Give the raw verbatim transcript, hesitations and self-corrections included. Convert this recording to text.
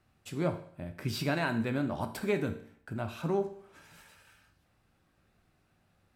시고요. 예, 그 시간에 안 되면 어떻게든 그날 하루